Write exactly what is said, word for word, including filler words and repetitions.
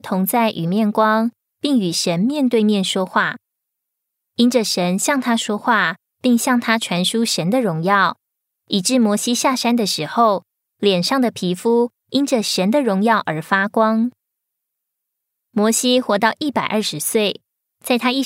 同在与面光，并与神面对面说话。因着神向他说话，并向他传输神的荣耀，以致摩西下山的时候，脸上的皮肤因着神的荣耀而发光。摩西活到一百二十岁，在他一